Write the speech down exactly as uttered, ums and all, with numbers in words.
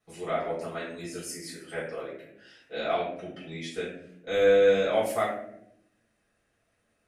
favorável também no exercício de retórica, uh, algo populista, uh, ao facto